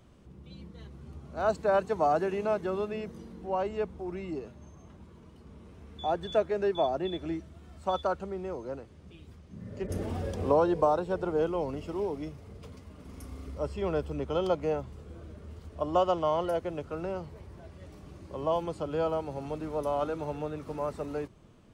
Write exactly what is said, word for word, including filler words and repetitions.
इस टायर च वाह जी ना जदों की पवाई है पूरी है अज तक इहदी वाह नहीं निकली सत्त अठ महीने हो गए ने। लो जी बारिश इधर वेख लो होनी शुरू हो गई असी हुण इत्थों निकलन लगे हाँ अल्लाह का नाम लैके निकलने अल्लाह मसल्ले अला मुहम्मद व अला आले मुहम्मद कमा सल्ले।